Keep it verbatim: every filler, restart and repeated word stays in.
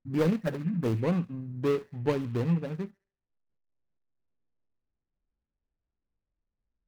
dia ini tadinya boy band, boy band bukan sih?